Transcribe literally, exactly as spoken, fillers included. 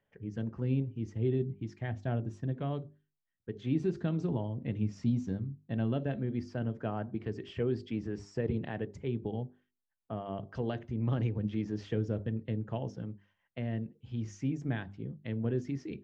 He's unclean, he's hated, he's cast out of the synagogue. But Jesus comes along and he sees him. And I love that movie, Son of God, because it shows Jesus sitting at a table uh, collecting money when Jesus shows up and, and calls him. And he sees Matthew. And what does he see?